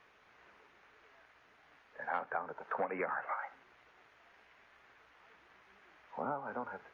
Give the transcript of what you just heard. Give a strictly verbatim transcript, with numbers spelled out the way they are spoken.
They're now down at the twenty-yard line. Well, I don't have to